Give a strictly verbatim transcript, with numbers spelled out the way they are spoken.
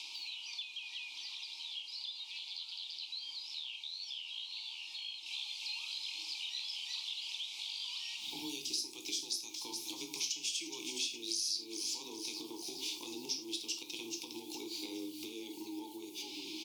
O, jakie sympatyczne statko. Aby poszczęściło im się z wodą tego roku, one muszą mieć troszkę terenów podmokłych, by mogły